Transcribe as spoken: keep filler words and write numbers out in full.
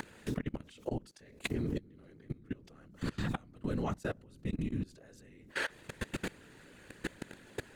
pretty much old tech in, in you know in, in real time. Um, but when WhatsApp was being used as a